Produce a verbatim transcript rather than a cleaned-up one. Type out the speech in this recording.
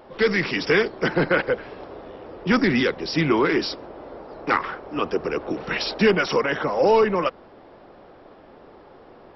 ¿Qué dijiste? Yo diría que sí lo es. Ah, no te preocupes. Tienes oreja hoy, no la...